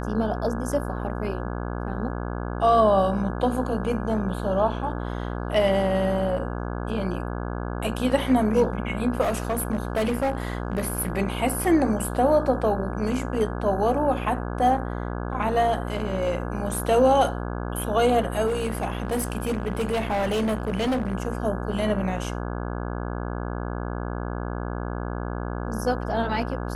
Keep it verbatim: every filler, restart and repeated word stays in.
شتيمة، لا قصدي صفة حرفيا. فاهمة؟ اه، متفقة جدا بصراحة. آه يعني اكيد احنا مش و- بنعين في اشخاص مختلفة، بس بنحس ان مستوى تطور مش بيتطوروا حتى على آه مستوى صغير قوي. في احداث كتير بتجري حوالينا كلنا بنشوفها وكلنا بنعيشها. بالظبط انا معاكي